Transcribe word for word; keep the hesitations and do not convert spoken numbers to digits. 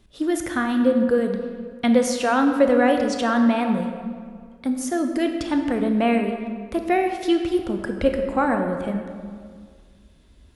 He was kind and good, and as strong for the right as John Manly, and so good-tempered and merry that very few people could pick a quarrel with him.